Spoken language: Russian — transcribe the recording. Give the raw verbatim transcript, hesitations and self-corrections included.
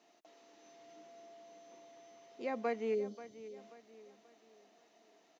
я болею